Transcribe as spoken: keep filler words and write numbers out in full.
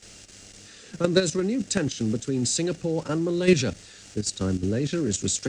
And there's renewed tension between Singapore and Malaysia. This time Malaysia is restricting